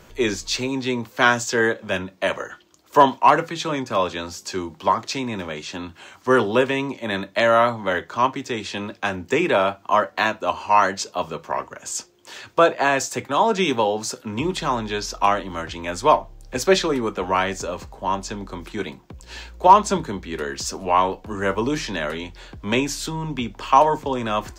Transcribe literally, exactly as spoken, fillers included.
is changing faster than ever. From artificial intelligence to blockchain innovation, we're living in an era where computation and data are at the heart of the progress. But as technology evolves, new challenges are emerging as well, especially with the rise of quantum computing. Quantum computers, while revolutionary, may soon be powerful enough